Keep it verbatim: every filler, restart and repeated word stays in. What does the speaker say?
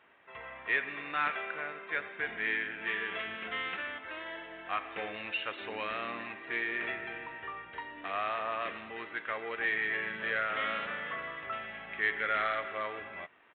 e na carte assemelhe a concha soante, a música a orelha que grava o mar.